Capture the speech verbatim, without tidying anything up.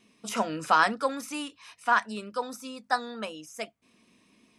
重返公司發現公司燈未熄